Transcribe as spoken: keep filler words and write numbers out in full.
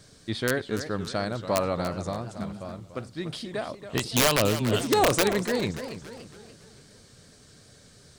T-shirt is from China. Bought it on Amazon. It's kind of fun, but it's being keyed out. It's yellow. It's yellow. It's not even green.